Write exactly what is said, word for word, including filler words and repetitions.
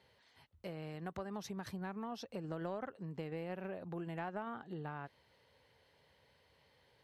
Eh, no podemos imaginarnos el dolor de ver vulnerada la